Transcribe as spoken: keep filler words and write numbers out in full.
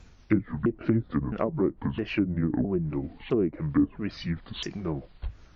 It should be placed in an upright position near a window so I can best receive the signal.